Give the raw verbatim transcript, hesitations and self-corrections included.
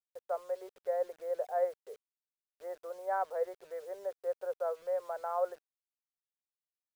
सम्मिलित कयल गेल अछि जे दुनिया भरिक विभिन्न क्षेत्र सभमे मनाओल